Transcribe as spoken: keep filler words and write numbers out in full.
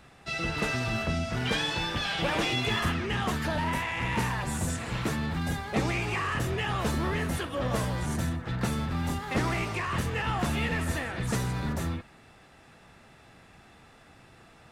Well, we got no class, and we got no principles, and we got no innocence.